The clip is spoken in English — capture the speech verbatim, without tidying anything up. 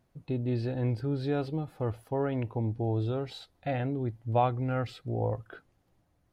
did his enthusiasm for foreign composers end with Wagner's work?